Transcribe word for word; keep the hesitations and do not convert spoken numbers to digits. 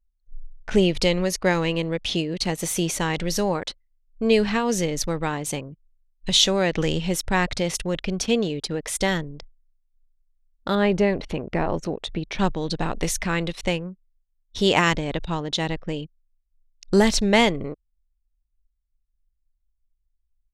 Clevedon was growing in repute as a seaside resort. New houses were rising. Assuredly, his practice would continue to extend. "I don't think girls ought to be troubled about this kind of thing," he added apologetically. "Let men